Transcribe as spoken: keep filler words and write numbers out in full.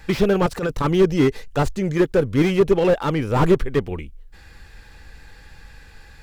অডিশনের মাঝখানে থামিয়ে দিয়ে কাস্টিং ডিরেক্টর বেরিয়ে যেতে বলায় আমি রাগে ফেটে পড়ি।